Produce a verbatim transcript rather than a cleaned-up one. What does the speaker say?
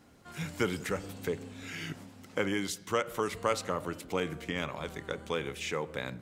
Did a drum pick. At his pre first press conference, played the piano. I think I played a Chopin